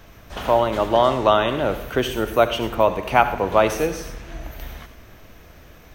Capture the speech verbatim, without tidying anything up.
following a long line of Christian reflection called The Capital Vices.